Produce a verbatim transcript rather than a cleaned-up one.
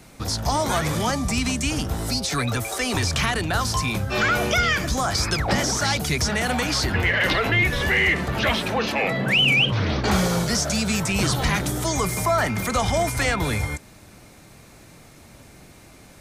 It's all on one D V D, featuring the famous Cat and Mouse team. Plus, the best sidekicks in animation. If he ever needs me, just whistle. This D V D is packed full of fun for the whole family.